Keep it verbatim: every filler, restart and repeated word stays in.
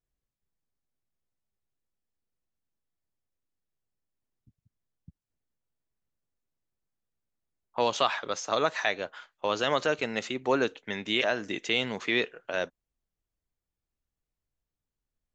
هو صح، بس هقول لك حاجه. هو زي ما قلت لك ان في بولت من دقيقه لدقيقتين، وفي